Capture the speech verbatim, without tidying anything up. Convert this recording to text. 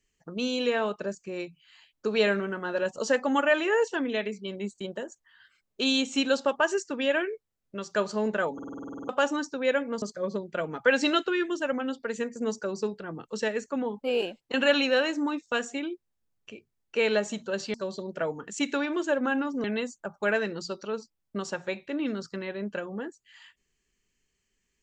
familia, otras que tuvieron una madrastra. O sea, como realidades familiares bien distintas. Y si los papás estuvieron, nos causó un trauma. Si los papás no estuvieron, nos causó un trauma. Pero si no tuvimos hermanos presentes, nos causó un trauma. O sea, es como, sí. En realidad es muy fácil que, que la situación causó un trauma. Si tuvimos hermanos afuera de nosotros, nos afecten y nos generen traumas.